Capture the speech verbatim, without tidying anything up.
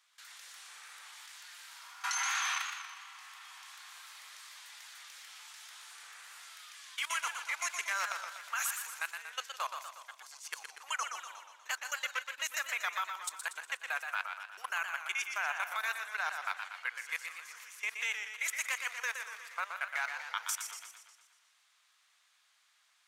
Y bueno, hemos llegado a la más importante de los dos, la posición número uno, la cual le pertenece a Mega Man con sus cañones de plasma, un arma que dispara ráfagas de plasma, pero si es insuficiente, este cañón puede hacer un disparo cargado a